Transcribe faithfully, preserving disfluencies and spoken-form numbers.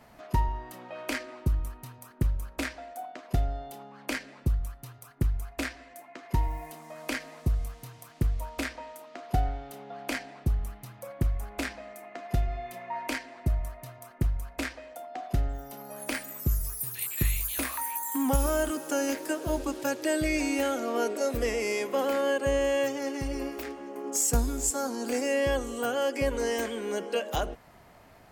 मारुतयक ඔබ පැටලියාවද මේ වාරේ සංසාරේ අල්ලාගෙන යන්නට